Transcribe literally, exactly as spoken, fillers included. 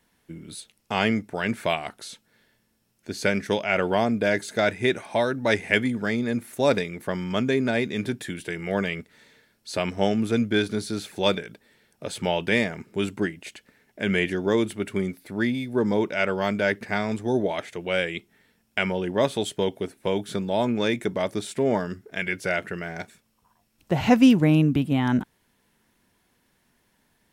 I'm Brent Fox. The central Adirondacks got hit hard by heavy rain and flooding from Monday night into Tuesday morning. Some homes and businesses flooded. A small dam was breached, and major roads between three remote Adirondack towns were washed away. Emily Russell spoke with folks in Long Lake about the storm and its aftermath. The heavy rain began